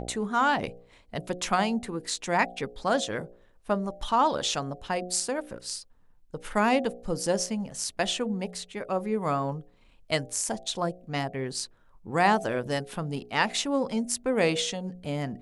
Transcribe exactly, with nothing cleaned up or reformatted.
too high and for trying to extract your pleasure from the polish on the pipe's surface, the pride of possessing a special mixture of your own, and such like matters, rather than from the actual inspiration and